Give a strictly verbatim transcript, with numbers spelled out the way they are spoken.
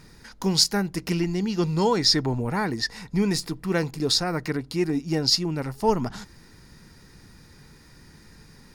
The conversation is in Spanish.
constante que el enemigo no es Evo Morales, ni una estructura anquilosada que requiere y ansía una reforma.